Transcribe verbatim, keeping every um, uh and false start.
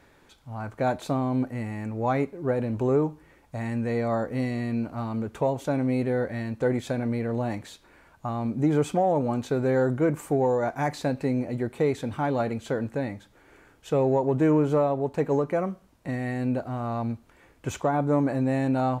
I've got some in white, red, and blue, and they are in um, the twelve centimeter and thirty centimeter lengths. Um, these are smaller ones, so they're good for uh, accenting your case and highlighting certain things. So what we'll do is uh, we'll take a look at them and um, describe them, and then uh,